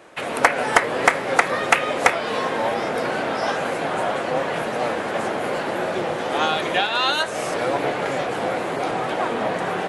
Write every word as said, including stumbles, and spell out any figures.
Gas.